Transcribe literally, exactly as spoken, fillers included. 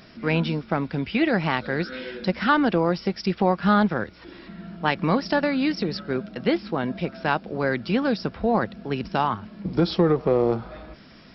ranging from computer hackers to Commodore sixty-four converts. Like most other users group, this one picks up where dealer support leaves off. This sort of a